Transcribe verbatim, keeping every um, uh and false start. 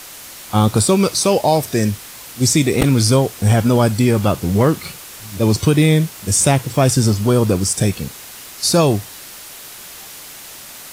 Uh, cause so, so often we see the end result and have no idea about the work that was put in, the sacrifices as well that was taken. So